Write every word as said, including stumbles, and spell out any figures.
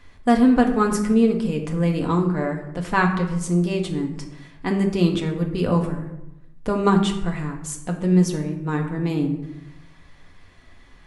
Let him but once communicate to Lady Ongar the fact of his engagement, and the danger would be over, though much, perhaps, of the misery might remain.